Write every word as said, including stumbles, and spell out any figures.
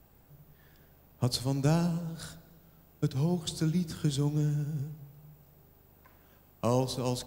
Had ze vandaag het hoogste lied gezongen, als ze als